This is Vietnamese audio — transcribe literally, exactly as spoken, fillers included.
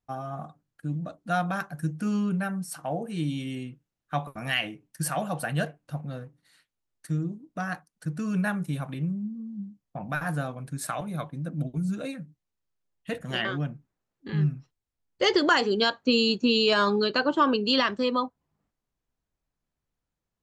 Ờ, thứ ba, ba, ba thứ tư năm sáu thì học cả ngày, thứ sáu học giải nhất, học rồi thứ ba thứ tư năm thì học đến khoảng ba giờ, còn thứ sáu thì học đến tận bốn rưỡi, hết cả Thế ngày à? luôn. Ừ. Ừ. Thế thứ bảy chủ nhật thì thì ờ, người ta có cho mình đi làm thêm không?